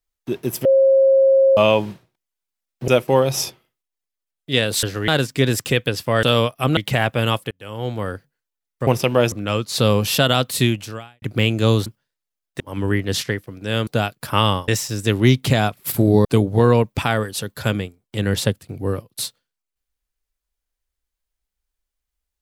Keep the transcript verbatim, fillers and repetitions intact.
it's very, um, was that for us? Yes, yeah, not as good as Kip as far. So I'm not capping off the dome or from summarize notes. So shout out to Dried Mangoes. I'm reading it straight from them dot com. This is the recap for The World Pirates Are Coming, Intersecting Worlds.